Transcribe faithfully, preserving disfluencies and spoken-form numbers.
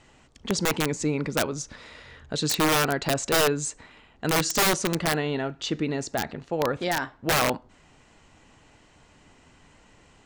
just making a scene, because that was, that's just who on our test is. And there's still some kind of, you know, chippiness back and forth. Yeah. Well,